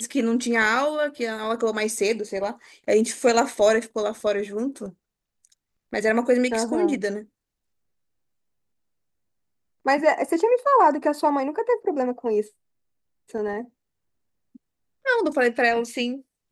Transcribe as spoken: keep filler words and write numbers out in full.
que não tinha aula, que a aula acabou mais cedo, sei lá. A gente foi lá fora e ficou lá fora junto. Mas era uma coisa meio que Aham. escondida, né? Mas é, você tinha me falado que a sua mãe nunca teve problema com isso, né? Não, eu falei pra ela sim.